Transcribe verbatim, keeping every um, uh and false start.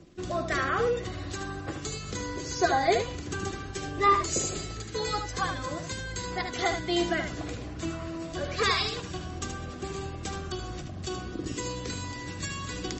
down. So that's four tunnels that can be renovated. Okay?